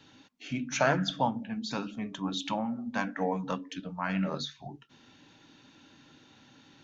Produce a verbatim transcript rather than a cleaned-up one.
He transformed himself into a stone that rolled up to the miner's foot.